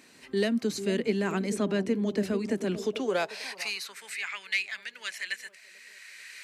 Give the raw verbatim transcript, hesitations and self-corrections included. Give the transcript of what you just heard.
لم تسفر إلا عن إصابات متفاوتة الخطورة في صفوف عوني أمن وثلاثة